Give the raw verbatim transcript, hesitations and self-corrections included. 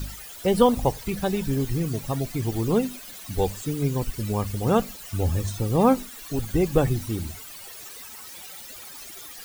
এজন শক্তিশালী বিৰোধীৰ মুখামুখি হ'বলৈ বক্সিং ৰিঙত সোমোৱাৰ সময়ত মহেশ্বৰৰ উদ্বেগ বাঢ়িছিল।